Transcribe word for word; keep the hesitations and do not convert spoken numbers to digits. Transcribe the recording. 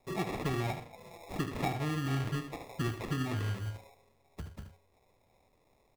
C'est pour cela que Caro mérite le prix Nobel.